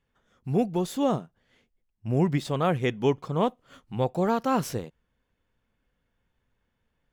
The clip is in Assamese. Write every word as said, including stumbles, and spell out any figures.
মোক বচোৱা! মোৰ বিচনাৰ হেডবৰ্ডখনত মকৰা এটা আছে।